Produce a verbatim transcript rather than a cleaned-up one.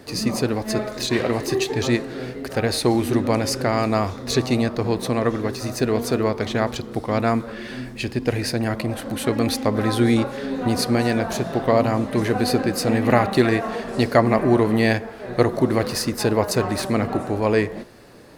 tisíc dvacet tři a dvacet čtyři, které jsou zhruba dneska na třetině toho, co na rok dva tisíce dvacet dva, takže já předpokládám, že ty trhy se nějakým způsobem stabilizují, nicméně nepředpokládám to, že by se ty ceny vrátily někam na úrovně roku dva tisíce dvacet, kdy jsme nakupovali